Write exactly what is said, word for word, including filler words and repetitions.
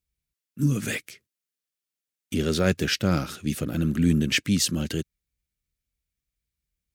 Nur weg!« Ihre Seite stach wie von einem glühenden Spieß Maldrid.